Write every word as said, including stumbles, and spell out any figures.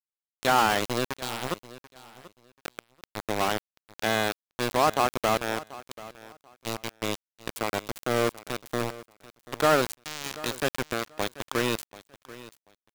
guy, this guy, this guy, and there's a lot of talk about him in its own episode. Regardless, it's such a like the greatest, like the greatest.